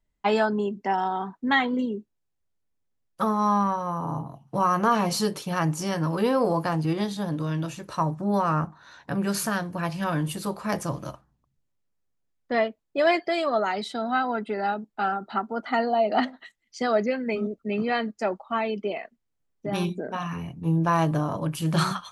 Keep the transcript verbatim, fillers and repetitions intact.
还有你的耐力。哦，哇，那还是挺罕见的。我因为我感觉认识很多人都是跑步啊，要么就散步，还挺少人去做快走的。对，因为对于我来说的话，我觉得呃跑步太累了，所以我就宁宁愿走快一点，这样明子。白，明白的，我知道。